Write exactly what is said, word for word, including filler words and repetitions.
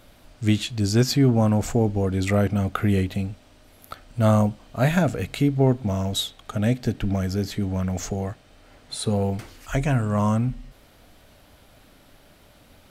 which the Z C U one oh four board is right now creating. Now I have a keyboard mouse connected to my Z C U one oh four, so I can run